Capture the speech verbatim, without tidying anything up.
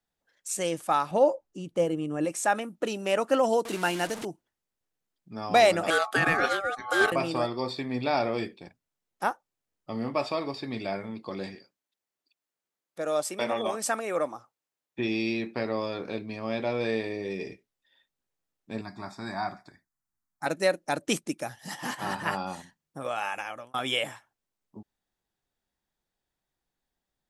Se fajó y terminó el examen primero que los otros, imagínate tú. No, bueno, bueno eh, me pasó algo similar, ¿oíste? ¿Ah? A mí me pasó algo similar en el colegio. Pero así mismo como no. Un examen de broma. Sí, pero el, el mío era de, de la clase de arte. Arte art, artística. Ajá. Buena broma vieja.